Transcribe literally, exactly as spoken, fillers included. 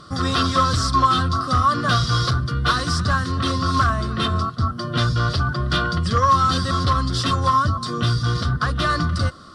In your small corner, I stand in mine. Throw all the punch you want to. I can take.